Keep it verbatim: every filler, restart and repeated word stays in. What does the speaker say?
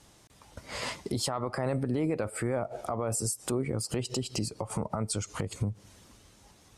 Ich habe keine Belege dafür, aber es ist durchaus richtig, dies offen anzusprechen.